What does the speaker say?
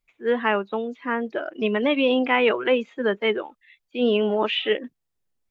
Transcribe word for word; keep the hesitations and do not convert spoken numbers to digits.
司还有中餐的，你们那边应该有类似的这种经营模式。